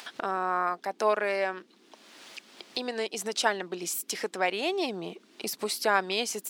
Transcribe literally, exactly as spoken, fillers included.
которые именно изначально были стихотворениями, и спустя месяц,